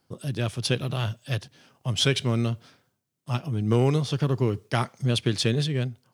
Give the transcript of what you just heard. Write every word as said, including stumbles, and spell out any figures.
at jeg fortæller dig, at om seks måneder, nej, om en måned, så kan du gå i gang med at spille tennis igen,